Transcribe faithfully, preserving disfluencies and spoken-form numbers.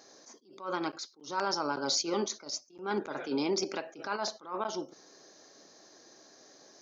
i poden exposar les al·legacions que estimen pertinents i practicar les proves oportunes.